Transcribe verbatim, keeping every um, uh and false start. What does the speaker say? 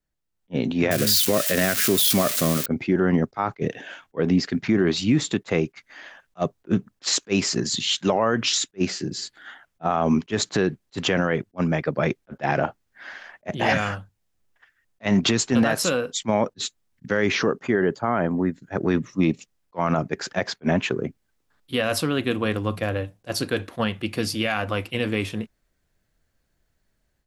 and you had a smart, an actual smartphone, a computer in your pocket, where these computers used to take up spaces, large spaces, um, just to, to generate one megabyte of data. Yeah. And just in no, that a... small, very short period of time, we've we've we've gone up ex- exponentially. Yeah, that's a really good way to look at it. That's a good point because yeah, like innovation